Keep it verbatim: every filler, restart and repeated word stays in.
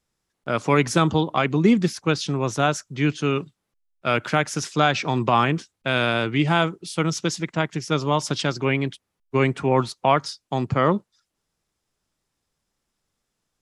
Uh, for example, I believe this question was asked due to uh, Crax's flash on bind. Uh, we have certain specific tactics as well, such as going into going towards art on Pearl.